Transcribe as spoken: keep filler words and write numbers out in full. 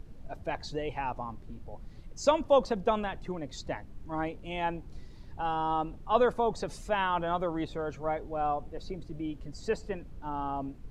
effects they have on people. Some folks have done that to an extent, right? And um, other folks have found in other research, right, well, there seems to be consistent um,